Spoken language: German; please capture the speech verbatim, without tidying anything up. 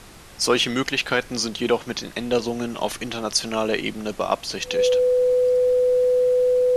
Solche Möglichkeiten sind jedoch mit den Änderungen auf internationaler Ebene beabsichtigt.